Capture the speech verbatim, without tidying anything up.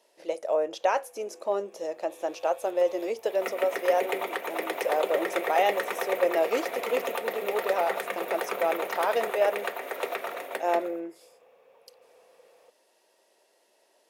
vielleicht auch in den Staatsdienst kommt, kannst dann Staatsanwältin, Richterin, sowas werden. Und äh, bei uns in Bayern ist es so, wenn du eine richtig, richtig gute Note hast, dann kannst du sogar Notarin werden. Ähm,